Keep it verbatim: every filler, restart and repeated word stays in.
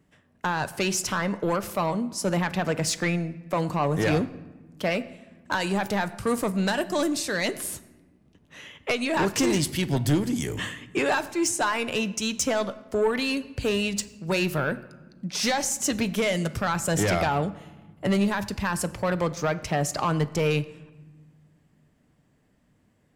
uh, FaceTime or phone, so they have to have like a screen phone call with yeah. you. Okay, uh, you have to have proof of medical insurance, and you have what to. What can these people do to you? You have to sign a detailed forty-page waiver just to begin the process yeah. to go, and then you have to pass a portable drug test on the day